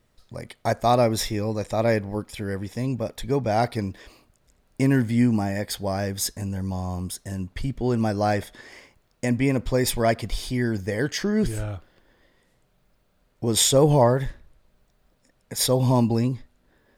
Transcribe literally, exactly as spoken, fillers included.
like I thought I was healed. I thought I had worked through everything, but to go back and interview my ex-wives and their moms and people in my life and be in a place where I could hear their truth yeah. was so hard. It's so humbling.